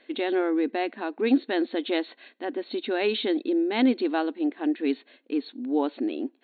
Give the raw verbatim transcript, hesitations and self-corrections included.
General Rebecca Greenspan suggests that the situation in many developing countries is worsening.